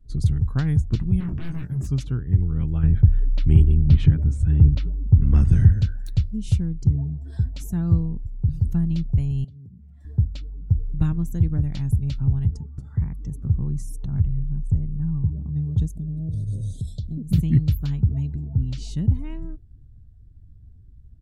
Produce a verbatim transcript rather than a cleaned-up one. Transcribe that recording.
sister in Christ, but we are brother and sister in real life, meaning we share the same mother. We sure do. So, funny thing, Bible study brother asked me if I wanted to practice before we started, and I said no. I mean, we're just gonna. It seems like maybe we should have.